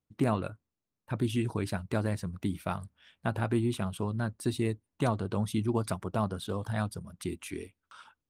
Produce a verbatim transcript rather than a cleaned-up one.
掉了，他必须回想掉在什么地方，那他必须想说，那这些掉的东西如果找不到的时候，他要怎么解决？